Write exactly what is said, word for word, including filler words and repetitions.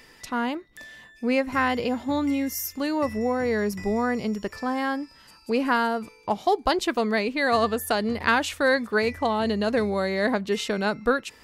time. We have had a whole new slew of warriors born into the clan. We have a whole bunch of them right here all of a sudden. Ashfur, Greyclaw, and another warrior have just shown up. Birch